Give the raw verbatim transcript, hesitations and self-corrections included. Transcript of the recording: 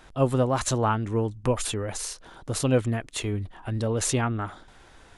Over the latter land ruled Butirus, the son of Neptune, and Delysianna.